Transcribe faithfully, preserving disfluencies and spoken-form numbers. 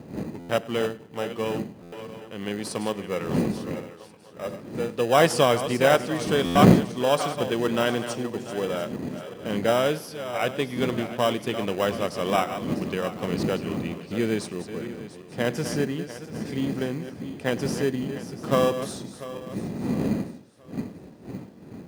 Kepler might go, and maybe some other veterans. Uh, the, the White Sox, they had three straight losses, but they were nine and two before that. And guys, I think you're going to be probably taking the White Sox a lot with their upcoming schedule. Hear this real quick. Kansas City, Cleveland, Kansas City, Cubs,